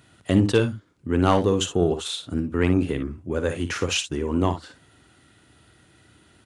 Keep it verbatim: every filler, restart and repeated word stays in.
Enter Ronaldo's horse and bring him whether he trust thee or not.